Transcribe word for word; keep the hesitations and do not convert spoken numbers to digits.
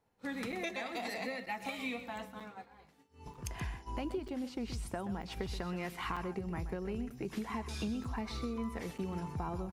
Pretty is. That was good. I told you your fast time like Thank you, Geometry, so much for showing us how to do microlinks. If you have any questions or if you want to follow